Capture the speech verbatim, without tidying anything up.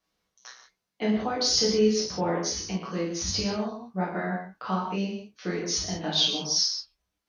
Imports to these ports include steel, rubber, coffee, fruits and vegetables.